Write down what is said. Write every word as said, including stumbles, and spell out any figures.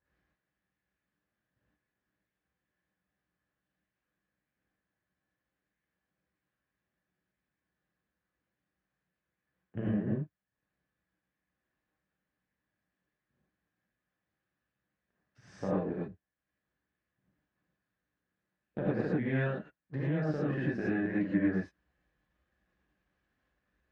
Hı hı. Sağlık. Evet, dünya, dünya savaşı sebebi gibi